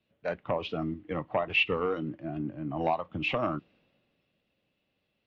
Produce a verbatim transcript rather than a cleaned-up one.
That caused them, you know, quite a stir and, and, and a lot of concern.